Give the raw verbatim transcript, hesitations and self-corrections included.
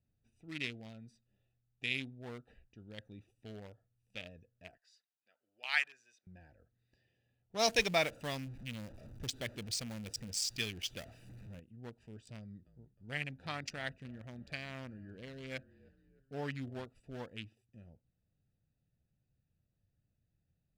three-day ones, they work directly for FedEx. Now, why does this matter? Well, think about it from, you know, a perspective of someone that's going to steal your stuff, right? You work for some random contractor in your hometown or your area, or you work for a, you know,